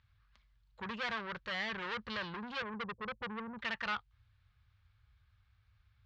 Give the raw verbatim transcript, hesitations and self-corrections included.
குடிகாரன் ஒருத்தன் ரோட்ல லுங்கிய உண்டது கூட தெரியாம கிடக்குறான்.